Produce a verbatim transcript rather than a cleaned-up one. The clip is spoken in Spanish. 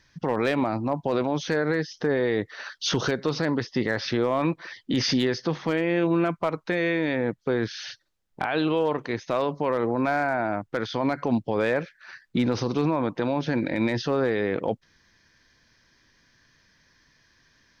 problemas, ¿no? Podemos ser este sujetos a investigación y si esto fue una parte, pues, algo orquestado por alguna persona con poder y nosotros nos metemos en, en eso de